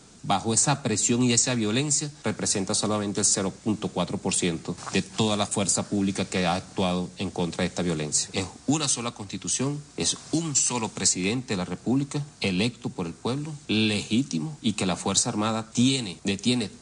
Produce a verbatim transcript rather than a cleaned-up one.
bajo esa presión y esa violencia, representa solamente el cero punto cuatro por ciento de toda la fuerza pública que ha actuado en contra de esta violencia. Es una sola constitución, es un solo presidente de la República, electo por el pueblo, legítimo, y que la Fuerza Armada tiene, detiene